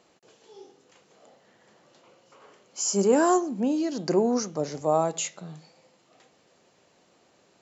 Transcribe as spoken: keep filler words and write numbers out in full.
сериал мир дружба жвачка